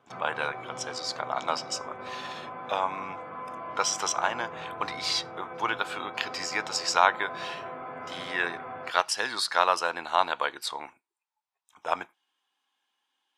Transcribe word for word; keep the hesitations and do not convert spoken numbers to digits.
bei der Grad-Celsius-Skala anders ist. Aber ähm, das ist das eine. Und ich wurde dafür kritisiert, dass ich sage, die Grad-Celsius-Skala sei an den Haaren herbeigezogen. Damit